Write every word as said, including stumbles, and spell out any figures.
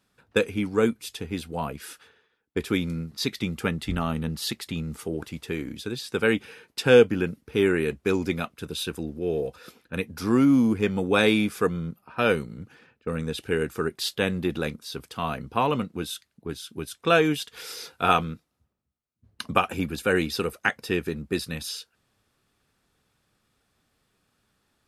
that he wrote to his wife between sixteen twenty-nine and sixteen forty-two. So this is the very turbulent period building up to the Civil War, and it drew him away from home during this period for extended lengths of time. Parliament was was was closed, um, but he was very sort of active in business.